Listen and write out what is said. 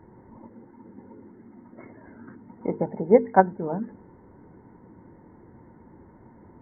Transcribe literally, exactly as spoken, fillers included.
Тетя, привет, как дела?